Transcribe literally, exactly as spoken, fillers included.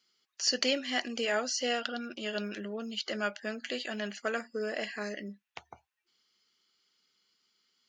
Zudem hätten die Aufseherinnen ihren Lohn nicht immer pünktlich und in voller Höhe erhalten.